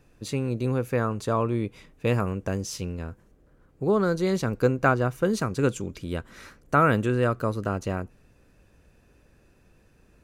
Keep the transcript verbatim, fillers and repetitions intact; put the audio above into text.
母亲一定会非常焦虑，非常担心啊。不过呢，今天想跟大家分享这个主题啊，当然就是要告诉大家，